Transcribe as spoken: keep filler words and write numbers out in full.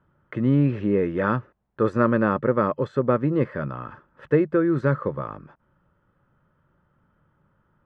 Kníh je ja, to znamená prvá osoba vynechaná. V tejto ju zachovám.